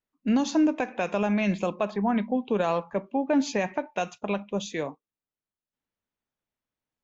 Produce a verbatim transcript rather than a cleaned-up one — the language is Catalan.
No s'han detectat elements del patrimoni cultural que puguen ser afectats per l'actuació.